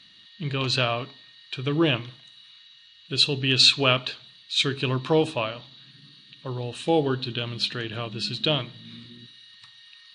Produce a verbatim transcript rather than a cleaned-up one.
and goes out to the rim. This will be a swept circular profile. I'll roll forward to demonstrate how this is done.